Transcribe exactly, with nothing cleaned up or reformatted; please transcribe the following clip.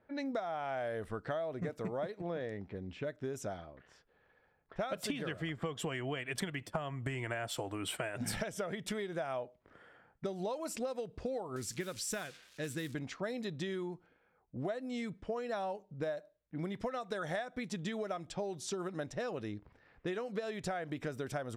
Standing by for Carl to get the right link and check this out. Todd a teaser Segura. For you folks while you wait. It's going to be Tom being an asshole to his fans. So he tweeted out, the lowest level pourers get upset as they've been trained to do when you point out that when you point out they're happy to do what I'm told servant mentality, they don't value time because their time is